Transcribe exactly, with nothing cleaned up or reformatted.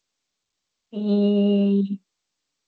えー